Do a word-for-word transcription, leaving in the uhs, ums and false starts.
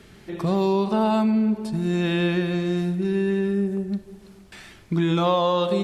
Coram te, glory